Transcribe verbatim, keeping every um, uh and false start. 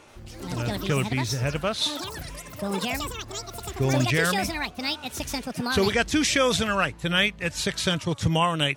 Uh, Killer Bees ahead of us. Go and Jeremy. Go and Jeremy. Two shows in a right tonight at six Central tomorrow. So night. we got two shows in a right tonight at six Central tomorrow night.